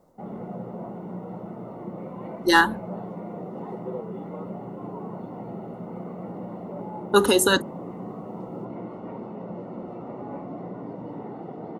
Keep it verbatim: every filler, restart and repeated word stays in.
Yeah. Okay, so